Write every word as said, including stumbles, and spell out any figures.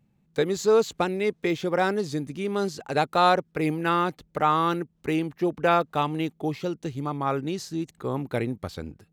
تٔمِس ٲس پنِنہِ پیشورانہٕ زِنٛدگی منٛز اداکار پریم ناتھ، پران، پریم چوپڑا، کامنی کوشل تہٕ ہیما مالنی سۭتۍ کٲم کرٕنۍ پسنٛد۔